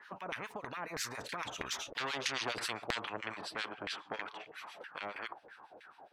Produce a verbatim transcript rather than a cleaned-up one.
para reformar esses espaços, onde já se encontra o Ministério do Esporte.